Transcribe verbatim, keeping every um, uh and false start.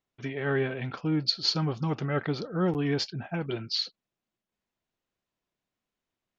The area includes some of North America's earliest inhabitants.